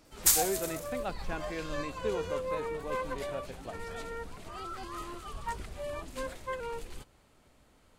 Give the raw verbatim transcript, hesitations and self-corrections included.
I need to think like a champion and I need to do what God says and the world can be a perfect place.